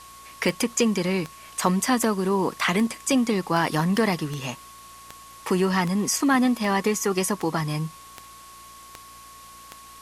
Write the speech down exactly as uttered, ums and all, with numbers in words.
그 특징들을 점차적으로 다른 특징들과 연결하기 위해 부유하는 수많은 대화들 속에서 뽑아낸